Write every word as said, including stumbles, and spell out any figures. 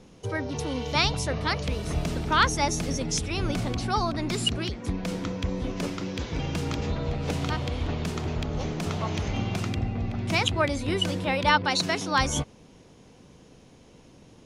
between banks or countries, the process is extremely controlled and discreet. Transport is usually carried out by specialized